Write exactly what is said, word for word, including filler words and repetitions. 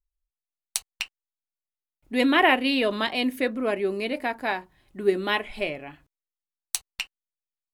Dwe mar ariyo ma en Februari ong'ere kaka dwe mar hera.